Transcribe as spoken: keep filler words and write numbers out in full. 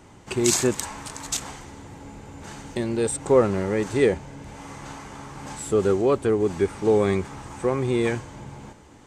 located in this corner right here. So the water would be flowing from here